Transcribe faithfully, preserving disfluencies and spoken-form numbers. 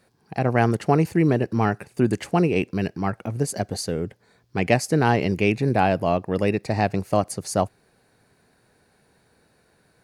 At around the twenty-three minute mark through the twenty-eight minute mark of this episode, my guest and I engage in dialogue related to having thoughts of self